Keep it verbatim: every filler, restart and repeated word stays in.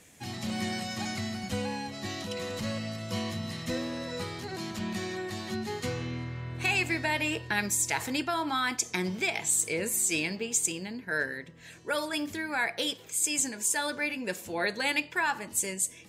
Hey everybody, I'm Stephanie Beaumont, and this is C N B Seen and Heard. Rolling through our eighth season of celebrating the four Atlantic provinces,